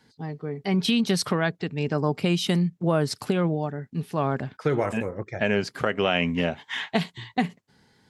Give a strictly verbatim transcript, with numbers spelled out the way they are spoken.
I agree. And Gene just corrected me. The location was Clearwater in Florida. Clearwater, Florida. Okay. And it was Craig Lang. Yeah.